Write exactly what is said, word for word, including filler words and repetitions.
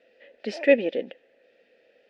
distributed.